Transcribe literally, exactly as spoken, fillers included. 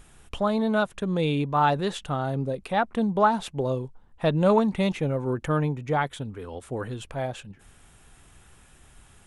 plain enough to me by this time that Captain Blastblow had no intention of returning to Jacksonville for his passenger.